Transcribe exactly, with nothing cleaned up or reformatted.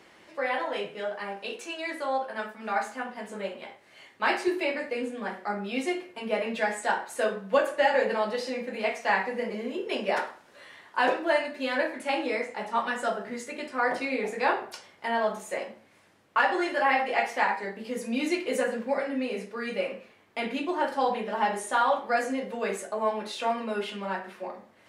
Brianna Layfield. I'm eighteen years old and I'm from Norristown, Pennsylvania. My two favorite things in life are music and getting dressed up. So what's better than auditioning for the X Factor than in an evening gown? I've been playing the piano for ten years. I taught myself acoustic guitar two years ago, and I love to sing. I believe that I have the X Factor because music is as important to me as breathing, and people have told me that I have a solid, resonant voice along with strong emotion when I perform.